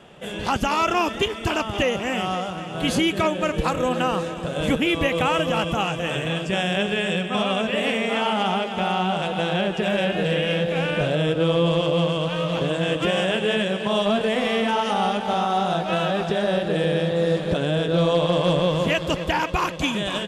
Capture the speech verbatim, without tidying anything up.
हजारों दिल तड़पते हैं, किसी का उम्र भर रोना यूं ही बेकार जाता है। नजर मोरे आका नजर करो, नजर मोरे आका नजर करो। ये तो तैबा की